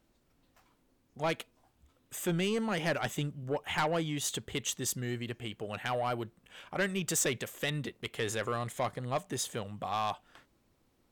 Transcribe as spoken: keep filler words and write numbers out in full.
like, for me in my head, I think what how I used to pitch this movie to people and how I would... I don't need to say defend it because everyone fucking loved this film, bar